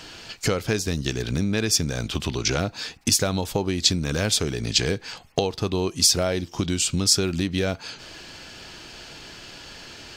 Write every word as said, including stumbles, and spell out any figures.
Körfez dengelerinin neresinden tutulacağı, İslamofobi için neler söyleneceği, Orta Doğu, İsrail, Kudüs, Mısır, Libya,